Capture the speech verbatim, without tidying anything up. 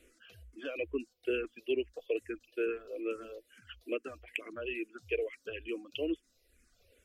أنا كنت في ظروف أخرى، كنت مثلا تحت العملية بذكر واحدة اليوم من تونس،